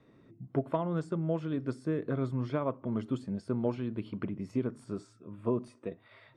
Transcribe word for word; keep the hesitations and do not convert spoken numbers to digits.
буквално не са можели да се размножават помежду си, не са можели да хибридизират с вълците.